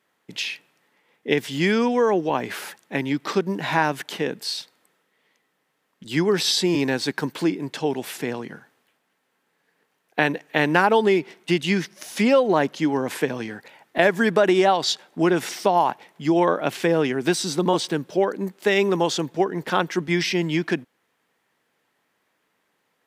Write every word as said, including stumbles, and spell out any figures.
If you were a wife and you couldn't have kids, you were seen as a complete and total failure. And, and not only did you feel like you were a failure, everybody else would have thought you're a failure. This is the most important thing, the most important contribution you could